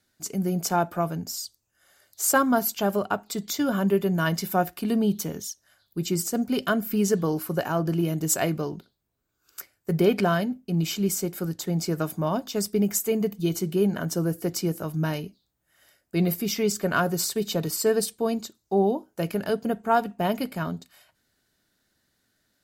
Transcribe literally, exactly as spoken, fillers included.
in the entire province. Some must travel up to two hundred ninety-five kilometers, which is simply unfeasible for the elderly and disabled. The deadline, initially set for the twentieth of March, has been extended yet again until the thirtieth of May. Beneficiaries can either switch at a service point or they can open a private bank account